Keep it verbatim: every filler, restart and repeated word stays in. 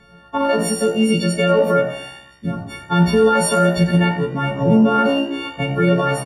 How was it so easy to stay over? Until I started to connect with my own body and realized